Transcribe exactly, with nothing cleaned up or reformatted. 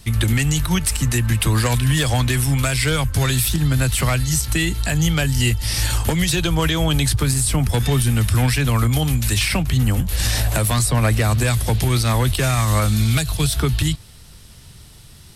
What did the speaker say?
de Ménigout qui débute aujourd'hui. Rendez-vous majeur pour les films naturalistes et animaliers. Au musée de Mauléon, une exposition propose une plongée dans le monde des champignons. Vincent Lagardère propose un regard macroscopique